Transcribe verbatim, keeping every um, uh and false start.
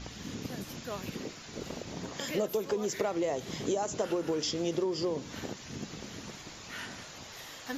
Но только не исправляй. Я с тобой больше не дружу.